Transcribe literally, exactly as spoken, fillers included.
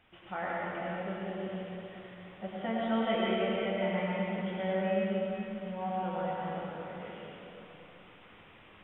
part of this is essential that you get in and I can carry along the way.